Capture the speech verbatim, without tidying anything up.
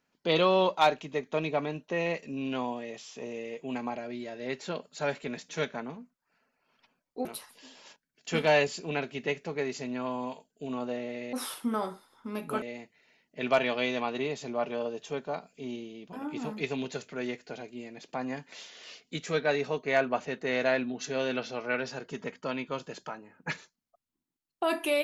pero arquitectónicamente no es eh, una maravilla. De hecho, ¿sabes quién es Chueca, no? No. Uch, Chueca es un arquitecto que diseñó uno de, no, me con... de el barrio gay de Madrid, es el barrio de Chueca, y bueno, hizo, Ah, hizo muchos proyectos aquí en España. Y Chueca dijo que Albacete era el museo de los horrores arquitectónicos de España. ok,